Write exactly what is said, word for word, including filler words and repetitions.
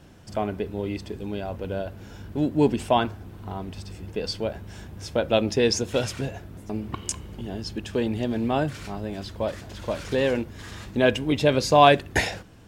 Starting a bit more used to it than we are, but uh, we'll, we'll be fine. Um, just a bit of sweat, sweat, blood and tears the first bit. Um, you know, it's between him and Mo. I think that's quite that's quite clear. And you know, whichever side